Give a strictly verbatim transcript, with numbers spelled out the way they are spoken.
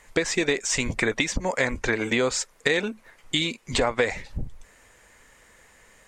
especie de sincretismo entre el dios El y Yahvé.